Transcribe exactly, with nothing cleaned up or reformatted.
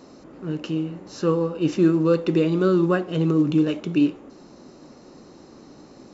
Okay, so if you were to be animal what animal would you like to be?